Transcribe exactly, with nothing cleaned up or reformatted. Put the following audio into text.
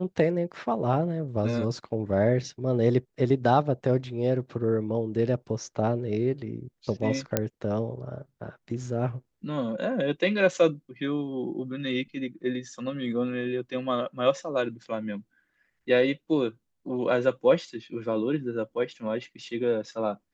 Não tem nem o que falar, né? Vazou É, as conversas. Mano, ele, ele dava até o dinheiro pro irmão dele apostar nele, tomar os sim. cartão lá. Ah, bizarro. Não, é, é até engraçado, porque o, o Bruno Henrique, ele, ele, se eu não me engano, ele tem o ma- maior salário do Flamengo. E aí, pô, o- as apostas, os valores das apostas, eu acho que chega, sei lá,